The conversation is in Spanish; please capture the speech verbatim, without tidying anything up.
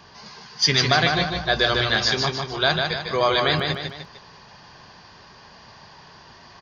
Sin embargo, la denominación más popular es probablemente